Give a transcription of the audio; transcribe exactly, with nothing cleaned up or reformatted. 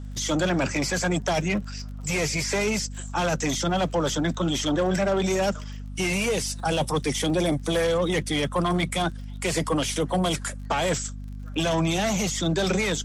de la emergencia sanitaria, dieciséis a la atención a la población en condición de vulnerabilidad y diez a la protección del empleo y actividad económica, que se conoció como el P A E F, la unidad de gestión del riesgo.